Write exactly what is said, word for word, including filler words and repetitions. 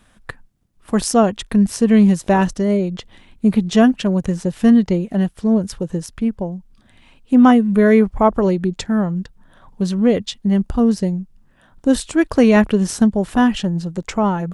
For such, considering his vast age, in conjunction with his affinity and influence with his people, he might very properly be termed, was rich and imposing, though strictly after the simple fashions of the tribe.